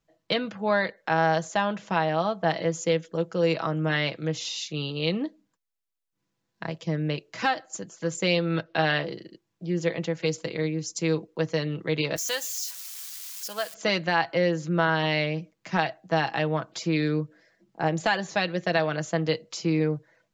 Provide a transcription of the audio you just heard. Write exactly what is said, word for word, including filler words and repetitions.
import a sound file that is saved locally on my machine. I can make cuts. It's the same uh, user interface that you're used to within Radio Assist. So let's say that is my cut that I want to, I'm satisfied with it. I want to send it to